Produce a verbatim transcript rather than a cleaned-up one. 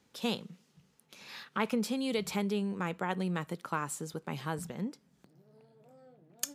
came. I continued attending my Bradley Method classes with my husband.